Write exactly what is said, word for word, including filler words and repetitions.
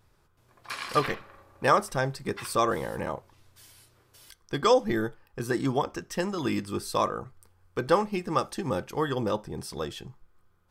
Okay, now it's time to get the soldering iron out. The goal here is that you want to tin the leads with solder, but don't heat them up too much or you'll melt the insulation.